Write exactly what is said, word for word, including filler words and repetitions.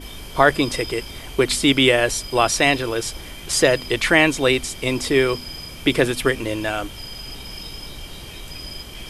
parking ticket, which C B S Los Angeles said it translates into, because it's written in um,